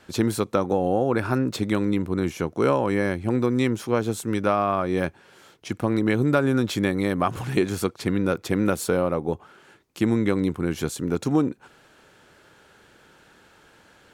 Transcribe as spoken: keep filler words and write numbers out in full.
재밌었다고 우리 한재경님 보내주셨고요. 예, 형도님 수고하셨습니다. 예, 쥐팡님의 흔들리는 진행에 마무리해줘서 재밌나, 재밌났어요라고 김은경님 보내주셨습니다. 두 분